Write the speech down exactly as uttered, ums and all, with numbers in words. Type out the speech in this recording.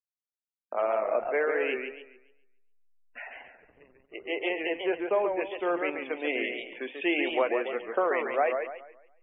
uh, a very, it, it, it's just so disturbing to me to see what is occurring right